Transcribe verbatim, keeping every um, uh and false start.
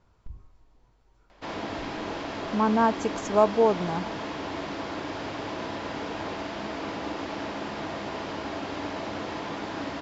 монатик свободна